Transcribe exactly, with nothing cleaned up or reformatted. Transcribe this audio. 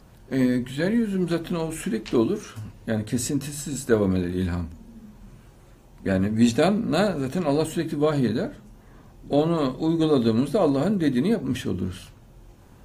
Ee, güzel yüzüm zaten o sürekli olur. Yani kesintisiz devam eder ilham. Yani vicdanla zaten Allah sürekli vahiy eder. Onu uyguladığımızda Allah'ın dediğini yapmış oluruz.